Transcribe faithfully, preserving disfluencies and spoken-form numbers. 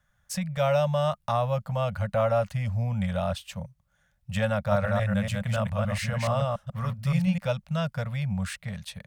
માસિક ગાળામાં આવકમાં ઘટાડાથી હું નિરાશ છું, જેના કારણે નજીકના ભવિષ્યમાં વૃદ્ધિની કલ્પના કરવી મુશ્કેલ છે.